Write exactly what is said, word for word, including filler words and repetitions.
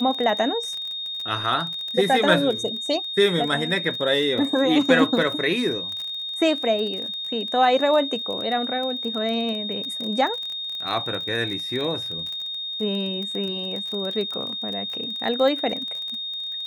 como plátanos, Ajá. de Sí, sí, me, plátano dulce, ¿sí? sí, me Plátano. imaginé que por ahí iba. Y, pero, pero freído. Sí, freído, sí, todo ahí revueltico, era un revoltijo de, de eso. ¿Y ya? Ah, pero qué delicioso. Sí, sí, estuvo rico, para que, algo diferente.